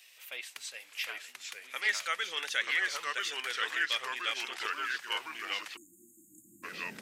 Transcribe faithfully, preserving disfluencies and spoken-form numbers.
face the same challenge. हमें इस काबिल होना चाहिए कि हम दहशतगर्दों के बाहमी दामनों को